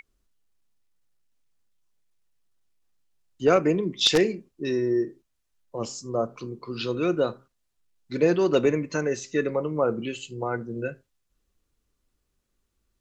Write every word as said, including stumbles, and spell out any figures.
Ya benim şey e, aslında aklımı kurcalıyor da Güneydoğu'da benim bir tane eski elemanım var biliyorsun Mardin'de.